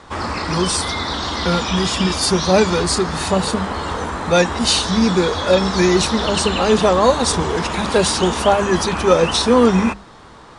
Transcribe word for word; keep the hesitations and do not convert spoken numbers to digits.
Lust, mich mit Survival zu befassen, weil ich liebe irgendwie, ich bin aus dem Alter raus, durch katastrophale Situationen